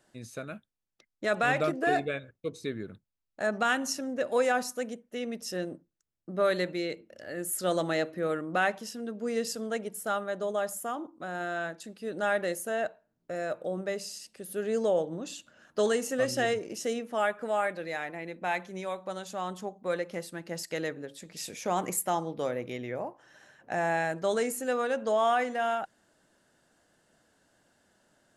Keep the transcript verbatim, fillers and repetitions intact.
insana. Ya O belki Dante'yi de ben çok seviyorum. e, ben şimdi o yaşta gittiğim için böyle bir e, sıralama yapıyorum. Belki şimdi bu yaşımda gitsem ve dolaşsam e, çünkü neredeyse e, on beş küsur yıl olmuş. Dolayısıyla Anladım. şey şeyin farkı vardır yani. Hani belki New York bana şu an çok böyle keşmekeş gelebilir. Çünkü şu, şu an İstanbul'da öyle geliyor. E, Dolayısıyla böyle doğayla